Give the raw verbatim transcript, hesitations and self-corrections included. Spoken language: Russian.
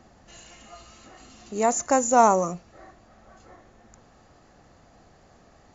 я сказала